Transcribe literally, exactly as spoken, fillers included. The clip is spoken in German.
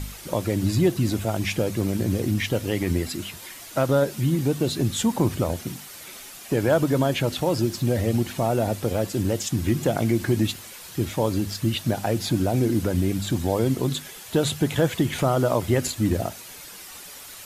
organisiert diese Veranstaltungen in der Innenstadt regelmäßig. Aber wie wird das in Zukunft laufen? Der Werbegemeinschaftsvorsitzende Helmut Fahle hat bereits im letzten Winter angekündigt, den Vorsitz nicht mehr allzu lange übernehmen zu wollen, und das bekräftigt Fahle auch jetzt wieder.